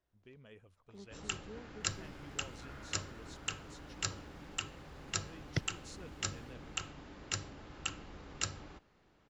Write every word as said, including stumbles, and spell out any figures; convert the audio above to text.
They may have possessed him, and he was in some respects true. Courage could certainly never